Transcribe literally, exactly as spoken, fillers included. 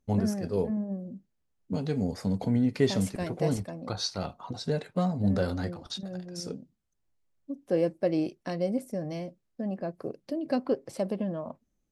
思うんですけうん、うど、ん。まあでもそのコミュニケーション確かに、というところに確かに。特化した話であれば問題はないかもしうん、れないです。うん。もっとやっぱり、あれですよね。とにかく、とにかく喋るの